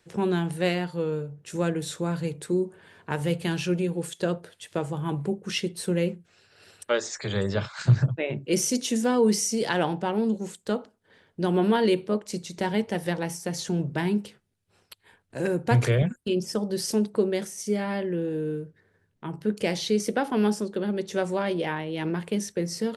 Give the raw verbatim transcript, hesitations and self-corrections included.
prendre un verre, euh, tu vois, le soir et tout, avec un joli rooftop, tu peux avoir un beau coucher de soleil. Ouais, c'est ce que j'allais dire. Ouais. Et si tu vas aussi, alors en parlant de rooftop, normalement à l'époque, si tu t'arrêtes à vers la station Bank, euh, pas très loin, Ok. il y a une sorte de centre commercial euh, un peu caché. C'est pas vraiment un centre commercial, mais tu vas voir, il y a, il y a Marks and Spencer